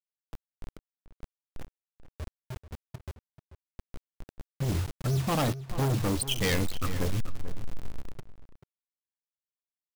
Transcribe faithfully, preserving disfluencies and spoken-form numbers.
I thought I pulled those chairs for him.